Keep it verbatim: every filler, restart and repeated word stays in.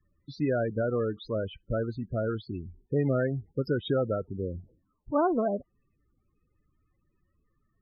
U C I dot org slash privacy piracy. Hey, Mari, what's our show about today? Well, Lloyd,